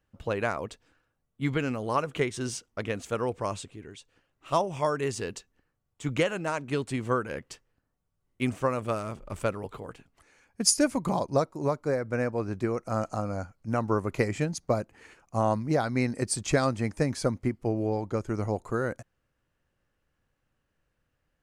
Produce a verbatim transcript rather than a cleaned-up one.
played out. You've been in a lot of cases against federal prosecutors. How hard is it to get a not guilty verdict in front of a, a federal court? It's difficult. Luck, luckily, I've been able to do it on, on a number of occasions. But, um, yeah, I mean, it's a challenging thing. Some people will go through their whole career